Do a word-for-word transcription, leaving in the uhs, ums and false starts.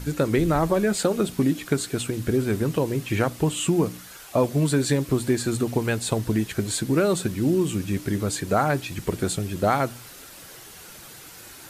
e também na avaliação das políticas que a sua empresa eventualmente já possua. Alguns exemplos desses documentos são política de segurança, de uso, de privacidade, de proteção de dados.